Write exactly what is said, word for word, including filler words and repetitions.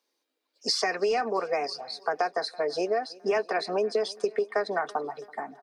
Hi servia hamburgueses, patates fregides i altres menges típiques nord-americanes.